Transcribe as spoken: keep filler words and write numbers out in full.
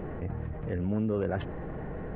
el mundo de las